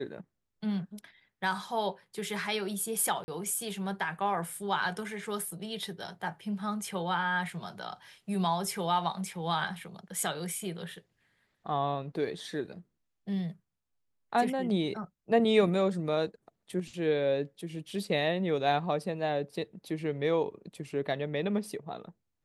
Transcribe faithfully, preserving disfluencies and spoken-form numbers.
是的。嗯，然后就是还有一些小游戏，什么打高尔夫啊，都是说 Switch 的，打乒乓球啊什么的，羽毛球啊、网球啊什么的小游戏都是。嗯，对，是的。嗯，啊，就是那你嗯。那你有没有什么就是就是之前有的爱好，现在见就是没有，就是感觉没那么喜欢了？